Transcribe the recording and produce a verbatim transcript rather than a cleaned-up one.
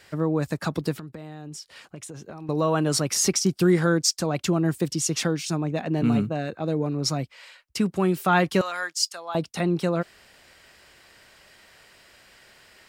with a couple different bands. Like on the low end, it was like sixty-three hertz to like two hundred fifty-six hertz or something like that. And then mm-hmm. like the other one was like two point five kilohertz to like ten kilohertz.